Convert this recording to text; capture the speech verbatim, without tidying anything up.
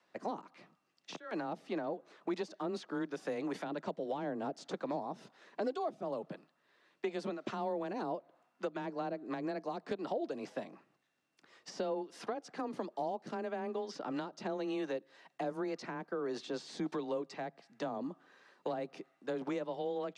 my clock. Sure enough, you know, we just unscrewed the thing, we found a couple wire nuts, took them off, and the door fell open. Because when the power went out, the magnetic, magnetic lock couldn't hold anything. So threats come from all kind of angles. I'm not telling you that every attacker is just super low-tech dumb. Like, we have a whole electronic